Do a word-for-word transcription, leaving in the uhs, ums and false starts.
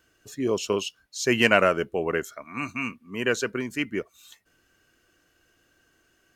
ociosos se llenará de pobreza. Uh-huh. Mira ese principio.